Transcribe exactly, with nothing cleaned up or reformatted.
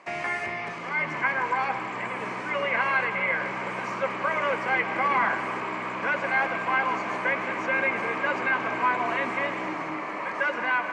Ride's kind of rough and it is really hot in here. This is a prototype car. It doesn't have the final suspension settings and it doesn't have the final engine. It doesn't have